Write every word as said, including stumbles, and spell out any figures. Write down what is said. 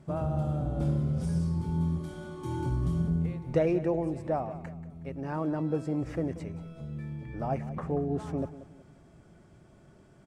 Day dawns dark, it now numbers infinity. Life crawls from the